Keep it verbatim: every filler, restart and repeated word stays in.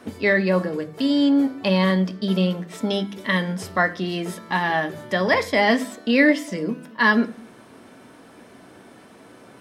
your yoga with Bean and eating Sneak and Sparky's uh, delicious ear soup. Um,